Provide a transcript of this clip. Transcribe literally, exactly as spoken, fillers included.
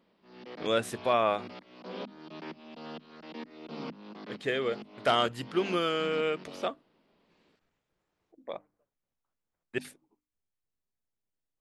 Ouais, c'est pas... Ok, ouais. T'as un diplôme euh, pour ça? Ou pas? Des-